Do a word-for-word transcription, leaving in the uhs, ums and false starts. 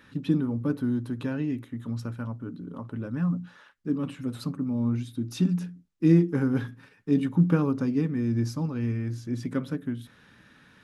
pieds ne vont pas te, te carry et que tu commences à faire un peu de, un peu de la merde, eh ben, tu vas tout simplement juste tilt et, euh, et du coup perdre ta game et descendre. Et c'est c'est comme ça que